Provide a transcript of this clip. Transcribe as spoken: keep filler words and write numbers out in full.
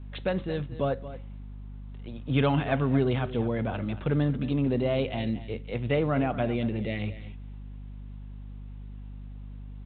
expensive, but you don't ever really have to worry about them. You put them in at the beginning of the day, and if they run out by the end of the day,